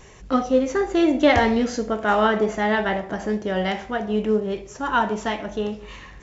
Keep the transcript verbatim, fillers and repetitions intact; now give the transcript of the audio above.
okay this one says get a new superpower decided by the person to your left what do you do with it so I'll decide okay